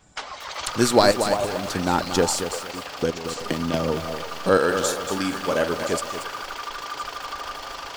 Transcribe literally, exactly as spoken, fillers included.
This is why it's important to not just flip and know, or, or just believe whatever, because